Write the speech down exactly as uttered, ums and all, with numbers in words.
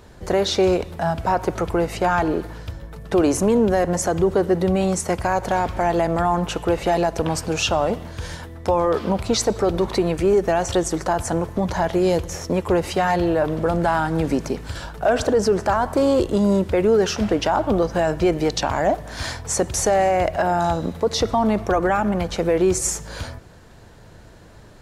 Treshi pati për kryefjalë turizmin dhe me sa duket dhe dy mijë e njëzet e katër paralajmëron që kryefjala të mos ndryshojë, por nuk ishte produkti një viti dhe as rezultat se nuk mund të arrihet një kryefjalë brenda një viti. Është rezultati i një periudhe shumë të gjatë, do të thoya dhjetë vjeçare, sepse uh, po të shikoni programin e qeverisë